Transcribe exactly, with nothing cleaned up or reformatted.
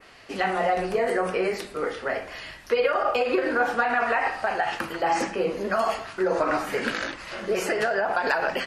la maravilla de lo que es Birthright. Pero ellos nos van a hablar para las, las que no lo conocen. Les cedo la palabra.